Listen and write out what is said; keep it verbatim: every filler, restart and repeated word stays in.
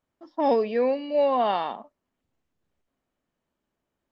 好幽默啊！